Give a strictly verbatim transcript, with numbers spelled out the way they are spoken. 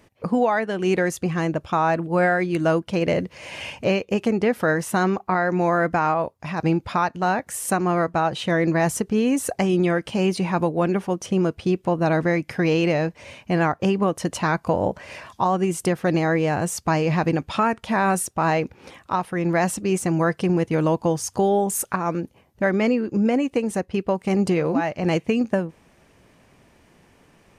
who are the leaders behind the pod? Where are you located? It, it can differ. Some are more about having potlucks. Some are about sharing recipes. In your case, you have a wonderful team of people that are very creative and are able to tackle all these different areas by having a podcast, by offering recipes and working with your local schools. Um, there are many, many things that people can do. And I think the